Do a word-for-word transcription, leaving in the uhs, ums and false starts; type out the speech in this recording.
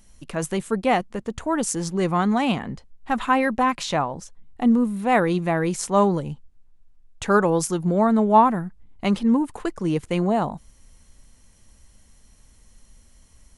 because they forget that the tortoises live on land, have higher back shells, and move very, very slowly. Turtles live more in the water and can move quickly if they will.